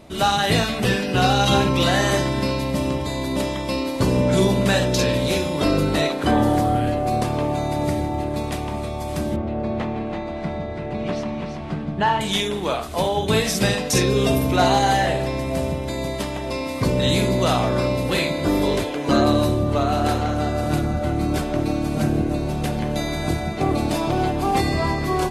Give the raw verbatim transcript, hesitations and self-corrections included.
Lion and ugly, who met you in the corn? Now you were always meant to fly. You are a wingful lover.